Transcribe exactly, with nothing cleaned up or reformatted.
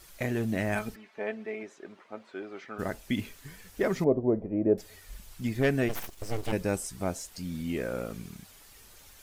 L N R, die Fandays im französischen Rugby. Wir haben schon mal drüber geredet. Die Fandays sind ja das, was die ähm,